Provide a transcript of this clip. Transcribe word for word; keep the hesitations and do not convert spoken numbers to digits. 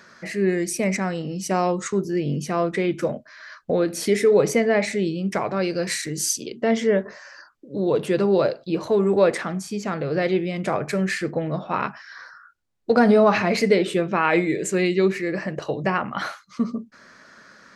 是线上营销、数字营销这种。我其实我现在是已经找到一个实习，但是我觉得我以后如果长期想留在这边找正式工的话，我感觉我还是得学法语，所以就是很头大嘛。